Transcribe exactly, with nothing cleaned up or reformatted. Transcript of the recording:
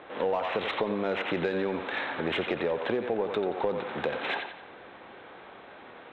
laserskom skidanju visoke dioptrije, pogotovo kod dece.